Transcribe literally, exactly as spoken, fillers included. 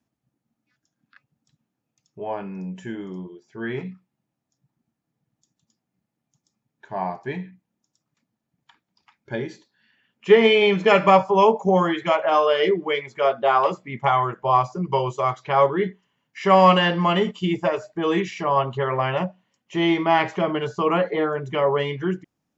One, two, three. Copy. Paste. James got Buffalo. Corey's got L A. Wings got Dallas. B Powers Boston. Bo Sox Calgary. Sean Ed Money. Keith has Philly. Sean Carolina. J Max got Minnesota. Aaron's got Rangers.